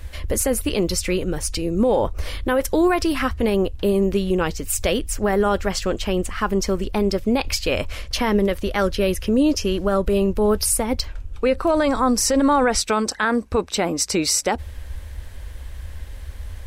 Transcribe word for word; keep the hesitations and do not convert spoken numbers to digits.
but says the industry must do more. Now, it's already happening in the United States, where large restaurant chains have until the end of next year. Chairman of the L G A's Community Wellbeing Board said, "We are calling on cinema, restaurant and pub chains to step